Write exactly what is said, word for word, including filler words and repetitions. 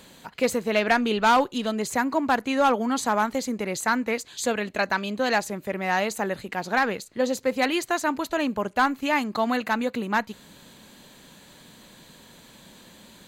que se celebra en Bilbao y donde se han compartido algunos avances interesantes sobre el tratamiento de las enfermedades alérgicas graves. Los especialistas han puesto la importancia en cómo el cambio climático